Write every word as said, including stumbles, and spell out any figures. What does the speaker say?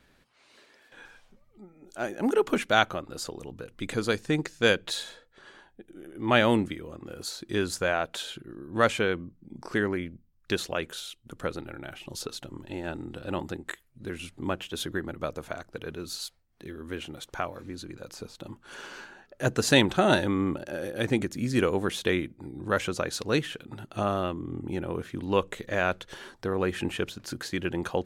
I, I'm going to push back on this a little bit, because I think that my own view on this is that Russia clearly dislikes the present international system, and I don't think there's much disagreement about the fact that it is a revisionist power vis-a-vis that system. At the same time, I think it's easy to overstate Russia's isolation. Um, you know, if you look at the relationships it succeeded in cultivating